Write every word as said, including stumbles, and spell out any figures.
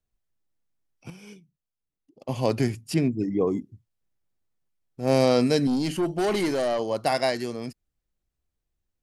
哦，对，镜子有一，嗯、那你一说玻璃的，我大概就能